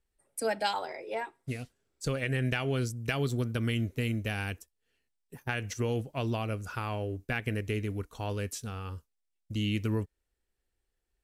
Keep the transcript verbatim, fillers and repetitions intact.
to a dollar. Yeah. Yeah. So, and then that was, that was what the main thing that had drove a lot of how back in the day they would call it uh, the, the